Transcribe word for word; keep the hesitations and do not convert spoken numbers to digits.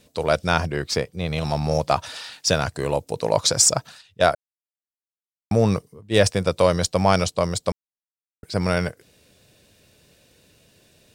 tulleet nähdyiksi, niin ilman muuta se näkyy lopputuloksessa. Ja mun viestintätoimisto, mainostoimisto, semmoinen